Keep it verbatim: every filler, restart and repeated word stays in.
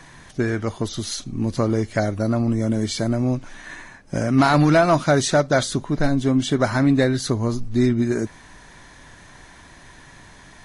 به خصوص مطالعه کردنمون یا نوشتنمون معمولا آخر شب در سکوت انجام میشه، به همین دلیل صبح دیر بیدار